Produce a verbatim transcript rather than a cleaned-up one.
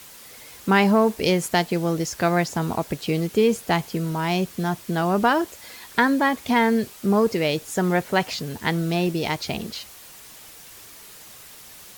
My hope is that you will discover some opportunities that you might not know about and that can motivate some reflection and maybe a change.